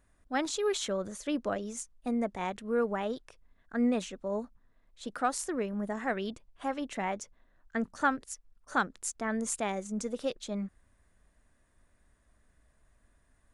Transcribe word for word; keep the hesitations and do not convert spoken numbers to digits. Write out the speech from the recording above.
When she was sure the three boys in the bed were awake and miserable, she crossed the room with a hurried, heavy tread and clumped, clumped down the stairs into the kitchen.